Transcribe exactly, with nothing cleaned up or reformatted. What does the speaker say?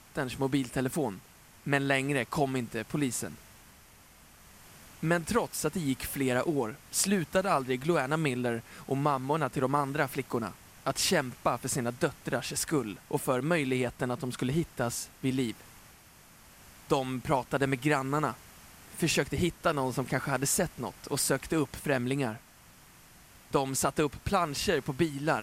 dotterns mobiltelefon. Men längre kom inte polisen. Men trots att det gick flera år slutade aldrig Gloanna Miller och mammorna till de andra flickorna att kämpa för sina döttrars skull och för möjligheten att de skulle hittas vid liv. De pratade med grannarna, försökte hitta någon som kanske hade sett något och sökte upp främlingar. De satte upp planscher på bilar